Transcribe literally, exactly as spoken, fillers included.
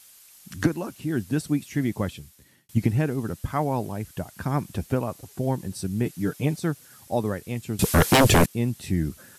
Good luck. Here's this week's trivia question. You can head over to powwow life dot com to fill out the form and submit your answer. All the right answers are entered into